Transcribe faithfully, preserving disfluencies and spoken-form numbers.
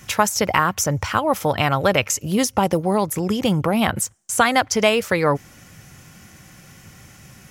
trusted apps, and powerful analytics used by the world's leading brands. Sign up today for your